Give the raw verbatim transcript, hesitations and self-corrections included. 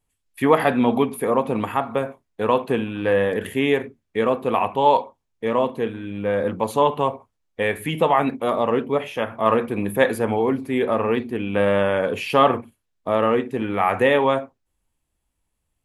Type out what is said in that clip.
في واحد موجود في إيراد المحبة، إيراد ال- الخير، إيراد العطاء، إيراد ال- البساطة. آه، في طبعا قريت وحشة، قريت النفاق زي ما قلتي، قريت ال- الشر، قريت العداوة.